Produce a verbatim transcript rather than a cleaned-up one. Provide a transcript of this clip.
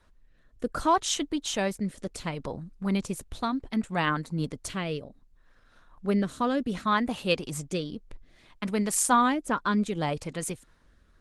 The cod should be chosen for the table when it is plump and round near the tail, when the hollow behind the head is deep, and when the sides are undulated as if